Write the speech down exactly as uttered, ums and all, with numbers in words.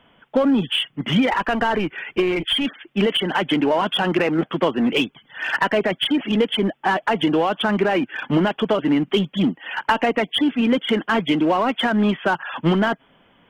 Komich ndiye akanga ari eh, chief election agent wawatsvangirai muna two thousand eight, akaita chief election uh, agent wawatsvangirai muna two thousand thirteen, akaita chief election agent wawachamisa muna